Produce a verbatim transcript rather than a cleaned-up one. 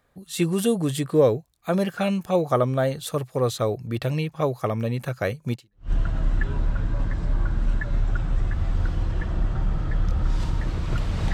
जिगुजौ गुजिगु आव आमिर खान फाव खालामनाय सरफरोशआव बिथांनि फाव खालामनायनि थाखाय मिथिजायो।